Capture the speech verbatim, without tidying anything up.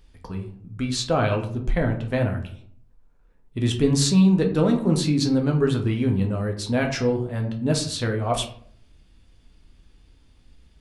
be styled the parent of anarchy. It has been seen that delinquencies in the members of the Union are its natural and necessary offspring.